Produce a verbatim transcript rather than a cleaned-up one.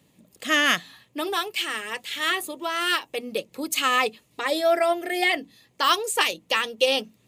ค่ะน้องๆขาถ้าสมมุติว่าเป็นเด็กผู้ชายไปโรงเรียนต้องใส่กางเกง